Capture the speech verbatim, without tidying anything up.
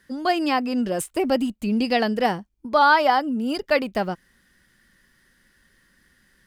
ಮುಂಬೈನ್ಯಾಗಿನ್ ರಸ್ತೆಬದಿ ತಿಂಡಿಗಳಂದ್ರ ಬಾಯಾಗ್ ನೀರ್ ಕಡಿತಾವ.